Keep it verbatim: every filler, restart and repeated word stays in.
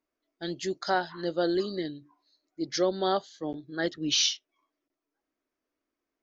and Jukka Nevalainen, the drummer from Nightwish.